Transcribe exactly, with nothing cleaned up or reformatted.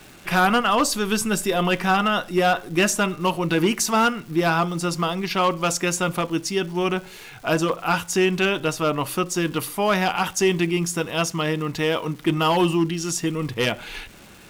Kanon aus. Wir wissen, dass die Amerikaner ja gestern noch unterwegs waren. Wir haben uns das mal angeschaut, was gestern fabriziert wurde. Also achtzehnten das war noch vierzehnten vorher, achtzehnten ging es dann erstmal hin und her und genauso dieses Hin und Her.